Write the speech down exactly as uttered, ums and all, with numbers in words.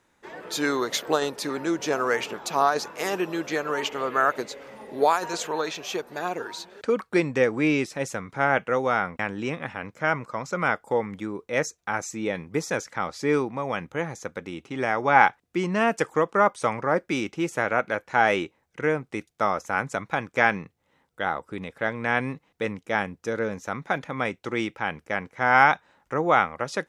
to explain to a new generation of Thais and a new generation of Americans why this relationship matters ทูตกลินเดวิสให้สัมภาษณ์ระหว่างงานเลี้ยงอาหารค่ำของสมาคม ยู เอส อาเซียน Business Council เมื่อวันพฤหัสบดีที่แล้วว่าปีหน้าจะครบรอบสองร้อยปีที่สหรัฐและไทยเริ่มติดต่อสารสัมพันธ์กันกล่าวคือในครั้งนั้นเป็นการเจริญสัมพันธไมตรีผ่านการค้าระหว่างรัช